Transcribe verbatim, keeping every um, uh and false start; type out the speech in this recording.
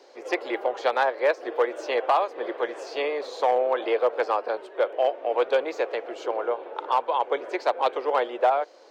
politique, les fonctionnaires restent, les politiciens passent, mais les politiciens sont les représentants du peuple. On, on va donner cette impulsion-là. En, en politique, ça prend toujours un leader.